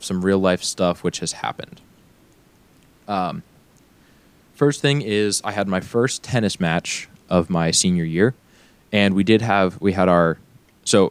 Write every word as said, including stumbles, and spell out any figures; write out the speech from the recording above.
some real life stuff which has happened. Um, first thing is I had my first tennis match of my senior year, and we did have, we had our, so